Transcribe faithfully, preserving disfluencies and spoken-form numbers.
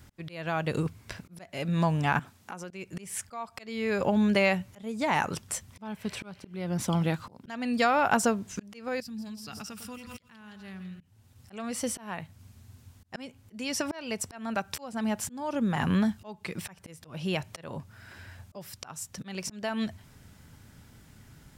hur det rörde upp många. Alltså det, det skakade ju om det rejält. Varför tror du att det blev en sån reaktion? Nej men jag, alltså det var ju som hon sa. Alltså folk är, um, eller om vi säger så här. I mean, det är ju så väldigt spännande att tvåsamhetsnormen och faktiskt då hetero oftast. Men liksom den,